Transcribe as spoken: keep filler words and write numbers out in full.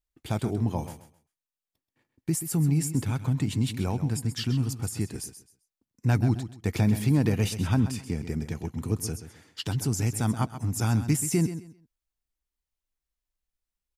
Platte oben rauf. Bis zum nächsten Tag konnte ich nicht glauben, dass nichts Schlimmeres passiert ist. Na gut, der kleine Finger der rechten Hand, hier der mit der roten Grütze, stand so seltsam ab und sah ein bisschen...